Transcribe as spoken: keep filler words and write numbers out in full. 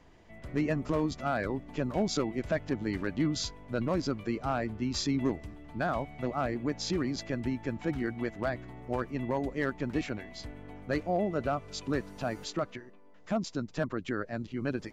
The enclosed aisle can also effectively reduce the noise of the I D C room. Now, the iWit series can be configured with rack or in-row air conditioners. They all adopt split-type structure, constant temperature and humidity.